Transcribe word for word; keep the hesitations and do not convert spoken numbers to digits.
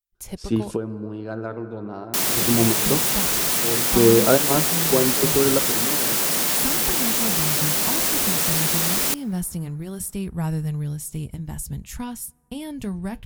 Sí, Typical. fue muy galardonada en su momento, porque además cuento sobre la primera. Some financial advisors also consider directly investing in real estate rather than real estate investment trusts and direct